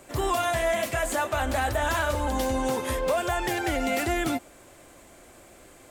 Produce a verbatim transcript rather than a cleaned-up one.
kuwaeka sapanda dau, bona mimi nilim